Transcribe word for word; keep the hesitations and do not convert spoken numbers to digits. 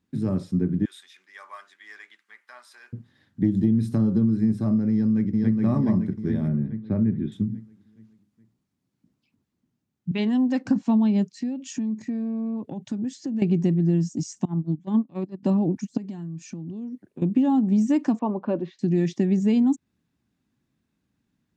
Güzel aslında biliyorsun şimdi yabancı bir yere gitmektense bildiğimiz tanıdığımız insanların yanına gitmek daha mantıklı yani. Sen ne diyorsun? Benim de kafama yatıyor çünkü otobüsle de gidebiliriz İstanbul'dan. Öyle daha ucuza gelmiş olur. Biraz vize kafamı karıştırıyor. İşte vizeyi nasıl